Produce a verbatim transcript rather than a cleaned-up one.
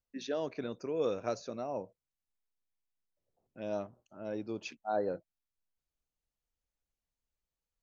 Região que ele entrou, Racional. É, aí do Timaya.